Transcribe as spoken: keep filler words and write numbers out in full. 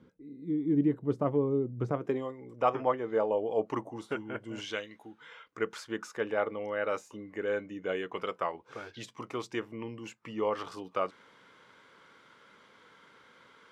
eu diria que bastava, bastava terem dado uma olhadela ao, ao percurso do, do Janko para perceber que se calhar não era assim grande ideia contratá-lo. Isto porque ele esteve num dos piores resultados.